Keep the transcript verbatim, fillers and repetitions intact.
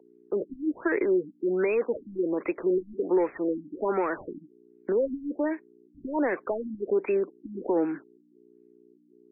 Een vroeger is de metergoede met de klimaatoplossingen van morgen. Meer weten? Ga naar kans punt com.